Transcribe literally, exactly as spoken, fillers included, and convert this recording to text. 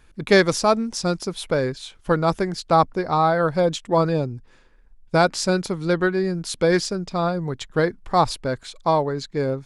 It gave a sudden sense of space, for nothing stopped the eye or hedged one in. That sense of liberty in space and time which great prospects always give.